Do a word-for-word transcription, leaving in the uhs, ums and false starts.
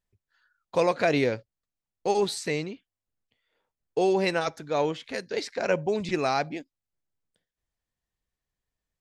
colocaria ou o Ceni ou o Renato Gaúcho, que é dois caras bons de lábia.